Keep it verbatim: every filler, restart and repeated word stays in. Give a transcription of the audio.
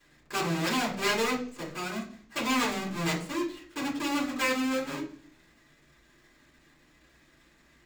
Good morning, Brother Stefano. Again, a message for the King of the Golden River.